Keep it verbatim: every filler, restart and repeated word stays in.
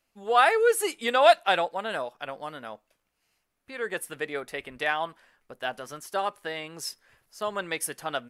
Why was it? You know what? I don't want to know. I don't want to know. Peter gets the video taken down, but that doesn't stop things. Someone makes a ton of